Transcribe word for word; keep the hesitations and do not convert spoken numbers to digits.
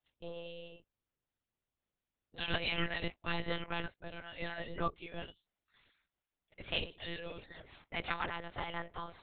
y no lo dieron el Spider-Verse, pero no dieron el Loki-Verse. Sí, el, el chaval a los adelantados.